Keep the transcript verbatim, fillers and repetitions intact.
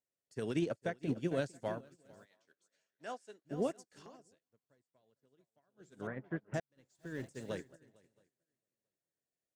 volatility affecting U S farmers and ranchers. Nelson, what's causing the price volatility farmers and ranchers have been experiencing lately?